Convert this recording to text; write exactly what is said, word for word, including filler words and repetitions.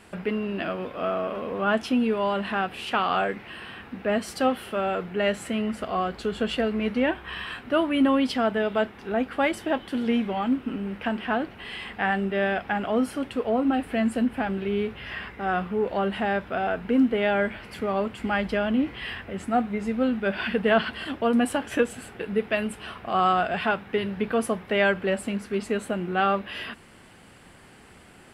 I've been uh, uh, watching you all have shared best of uh, blessings uh, through social media. Though we know each other, but likewise we have to live on, can't help. And uh, and also to all my friends and family uh, who all have uh, been there throughout my journey. It's not visible, but they are, all my success depends uh, have been because of their blessings, wishes and love.